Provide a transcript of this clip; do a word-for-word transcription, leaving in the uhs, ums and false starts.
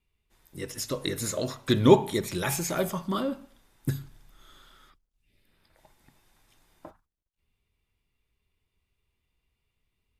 Jetzt ist doch, jetzt ist auch genug, jetzt lass es einfach mal.